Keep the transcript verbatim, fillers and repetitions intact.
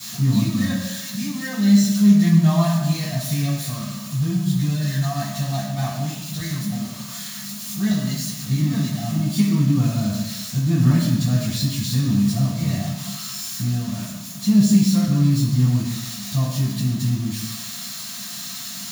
You, re- you realistically do not get a feel for who's good or not until like about week three or four. Realistically, you really don't. And you can't really do a, a good ranking until after six or seven weeks. I don't think. Yeah. You know, uh, Tennessee's starting to use a deal with top fifteen teams.